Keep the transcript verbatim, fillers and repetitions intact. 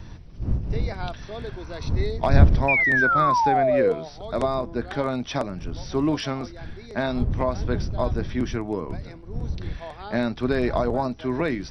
I have talked in the past seven years about the current challenges, solutions and prospects of the future world. And today I want to raise